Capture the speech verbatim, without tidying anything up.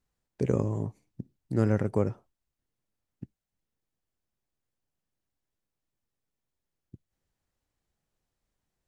pero no lo recuerdo.